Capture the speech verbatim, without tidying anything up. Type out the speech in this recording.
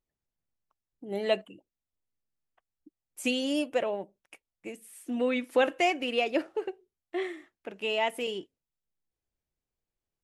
Lo que- sí, pero es muy fuerte, diría yo, porque hace,